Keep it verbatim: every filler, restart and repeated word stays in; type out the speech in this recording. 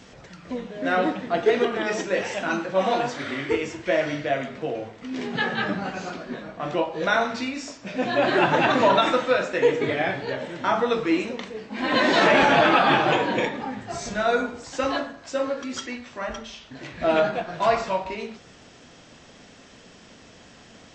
Now, I came up with this list, and if I'm honest with you, it is very, very poor. I've got Mounties. Come on, that's the first thing, isn't it? Yeah. Avril Lavigne. Snow. Some, some of you speak French. Uh, ice hockey.